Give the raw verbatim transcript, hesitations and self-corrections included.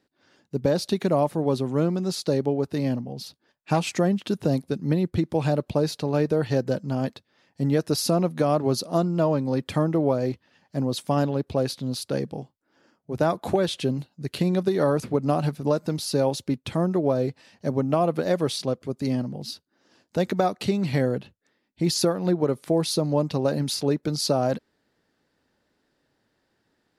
The best he could offer was a room in the stable with the animals. How strange to think that many people had a place to lay their head that night, and yet the Son of God was unknowingly turned away and was finally placed in a stable. Without question, the King of the earth would not have let themselves be turned away and would not have ever slept with the animals. Think about King Herod. He certainly would have forced someone to let him sleep inside.